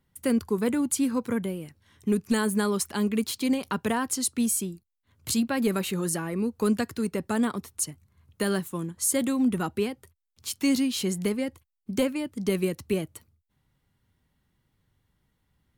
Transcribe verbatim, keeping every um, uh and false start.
Asistentku vedoucího prodeje, nutná znalost angličtiny a práce s P C. V případě vašeho zájmu kontaktujte pana otce. Telefon sedm dva pět čtyři šest devět devět devět pět.